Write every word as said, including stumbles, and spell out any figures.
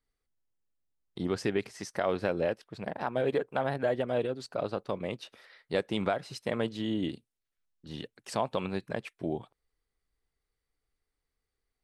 E você vê que esses carros elétricos, né? A maioria, na verdade, a maioria dos carros atualmente já tem vários sistemas de, de que são autônomos, né? Tipo,